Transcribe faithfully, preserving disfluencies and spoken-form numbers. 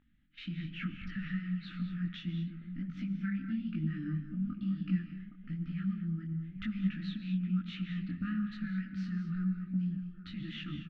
She had dropped her hands from her chin and seemed very eager now, more eager than the other woman, to interest me in what she heard about her, and so home with me to the shop.